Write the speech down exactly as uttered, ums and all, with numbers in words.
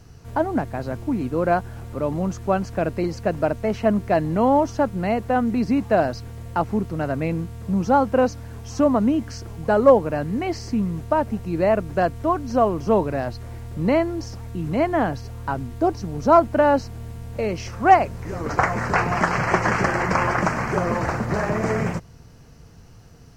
en una casa acollidora, però amb uns quants cartells que adverteixen que no s'admeten visites. Afortunadament, nosaltres som amics de l'ogre més simpàtic i verd de tots els ogres. Nens i nenes, amb tots vosaltres, Shrek!